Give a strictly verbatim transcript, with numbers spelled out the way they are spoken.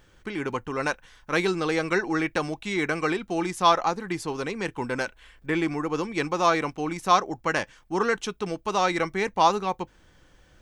ஈடுபட்டுள்ளனர். ரயில் நிலையங்கள் உள்ளிட்ட முக்கிய இடங்களில் போலீசார் அதிரடி சோதனை மேற்கொண்டனர். டெல்லி முழுவதும் எண்பதாயிரம் போலீசார் உட்பட ஒரு லட்சத்து முப்பதாயிரம் பேர் பாதுகாப்பு